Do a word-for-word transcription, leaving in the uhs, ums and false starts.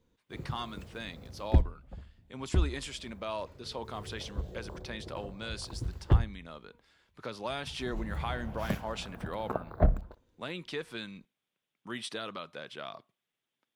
the common thing. It's Auburn. And what's really interesting about this whole conversation as it pertains to Ole Miss is the timing of it. Because last year when you're hiring Brian Harsin, if you're Auburn, Lane Kiffin reached out about that job.